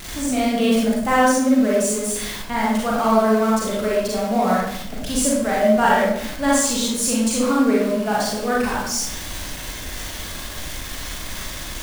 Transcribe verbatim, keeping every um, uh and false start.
His man gave him a thousand embraces, and when Oliver wanted a great deal more, a piece of bread and butter, lest he should seem too hungry when he got to the workhouse.